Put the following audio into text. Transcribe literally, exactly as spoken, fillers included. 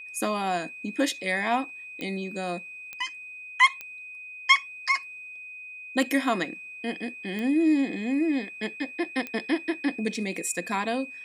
So uh, you push air out and you go like you're humming, but you make it staccato.